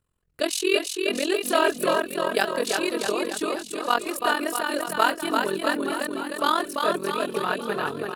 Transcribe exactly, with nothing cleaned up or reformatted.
کٔشیٖر مِلژار دۄہ یا کٔشیٖر دۄہ چھُ پٲکِستانس تہٕ باقین مُلکن منٛز پانٛژھ فروری یِوان مناونہٕ۔